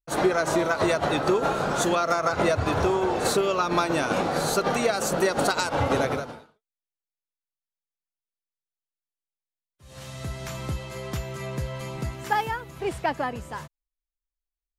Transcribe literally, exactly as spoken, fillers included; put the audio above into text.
Aspirasi rakyat itu, suara rakyat itu selamanya, setia setiap saat kira-kira. Saya Friska Clarissa.